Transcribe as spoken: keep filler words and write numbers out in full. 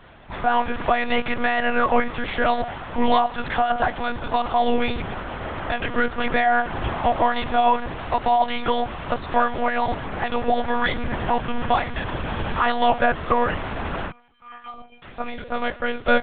founded by a naked man in an oyster shell who lost his contact lenses on Halloween, and a grizzly bear, a horny toad, a bald eagle, a sperm whale, and a wolverine helped him find it. I love that story. I need to send my friends back.